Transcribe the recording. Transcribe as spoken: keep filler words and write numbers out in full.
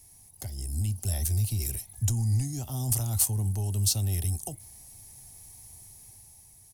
kan je niet blijven negeren. Doe nu je aanvraag voor een bodemsanering op